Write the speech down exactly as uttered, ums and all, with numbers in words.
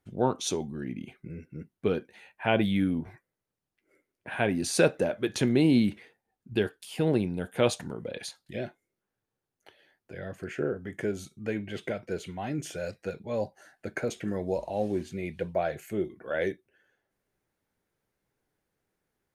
weren't so greedy. Mhm. But how do you how do you set that? But to me, they're killing their customer base. Yeah. They are for sure, because they've just got this mindset that, well, the customer will always need to buy food, right?